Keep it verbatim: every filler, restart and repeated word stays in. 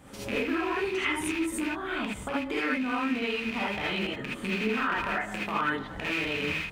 Everybody testing his life. Like, there are no name tag aliens. You do not press to find a name.